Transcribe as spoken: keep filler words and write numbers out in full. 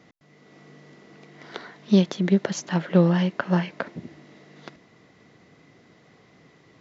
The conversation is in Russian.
я тебе поставлю лайк лайк